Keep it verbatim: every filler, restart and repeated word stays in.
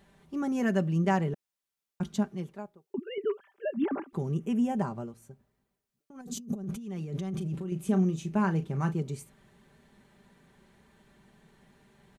in maniera da blindare la marcia nel tratto compreso tra via Marconi e via D'Avalos. Una cinquantina gli agenti di polizia municipale chiamati a gestire